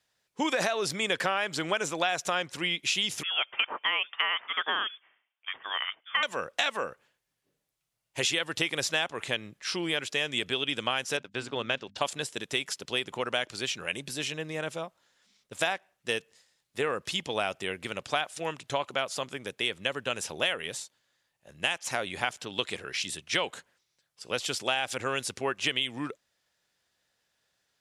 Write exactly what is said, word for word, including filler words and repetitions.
Who the hell is Mina Kimes, and when is the last time three she threw ever, ever? Has she ever taken a snap or can truly understand the ability, the mindset, the physical and mental toughness that it takes to play the quarterback position or any position in the N F L? The fact that there are people out there given a platform to talk about something that they have never done is hilarious, and that's how you have to look at her. She's a joke. So let's just laugh at her and support Jimmy Rudolph.